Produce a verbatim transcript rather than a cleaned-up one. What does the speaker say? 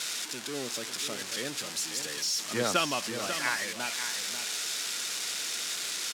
they're doing with like the fucking Phantoms these days. I mean, yeah. Some of you yeah. like, ah, not.